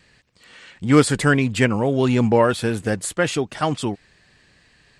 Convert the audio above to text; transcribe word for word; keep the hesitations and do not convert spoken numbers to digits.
U S Attorney General William Barr says that special counsel